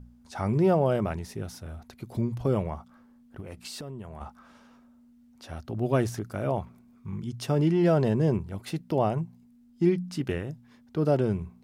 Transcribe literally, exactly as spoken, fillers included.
장르 영화에 많이 쓰였어요. 특히 공포 영화 그리고 액션 영화. 자, 또 뭐가 있을까요? 음, 이천일 년에는 역시 또한 일 집에 또 다른